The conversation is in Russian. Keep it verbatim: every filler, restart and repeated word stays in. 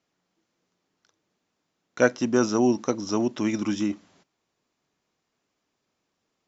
как тебя зовут как зовут твоих друзей